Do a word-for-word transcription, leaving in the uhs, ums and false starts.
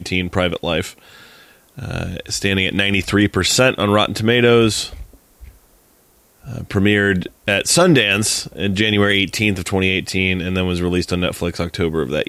teen Private Life, uh, standing at ninety-three percent on Rotten Tomatoes. Uh, premiered at Sundance on January eighteenth of twenty eighteen, and then was released on Netflix October of that